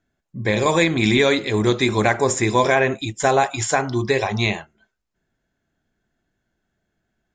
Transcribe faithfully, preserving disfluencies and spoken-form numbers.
Berrogei milioi eurotik gorako zigorraren itzala izan dute gainean.